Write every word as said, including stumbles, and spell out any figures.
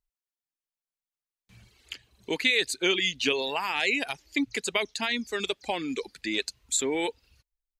Okay, it's early July. I think it's about time for another pond update. So,